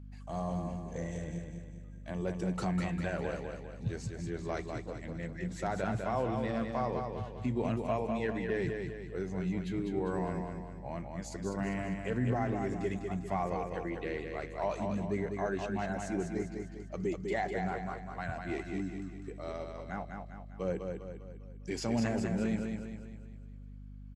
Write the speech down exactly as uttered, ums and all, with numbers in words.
um, and and let them come in that way. Just just like and then decide to unfollow, and then unfollow. People unfollow me every day, whether it's on YouTube or on on Instagram. Everybody is getting unfollowed every day. Like all, even the bigger artists, you might not see the big a big gap, and not might, might not be a huge uh, amount. But if someone has a million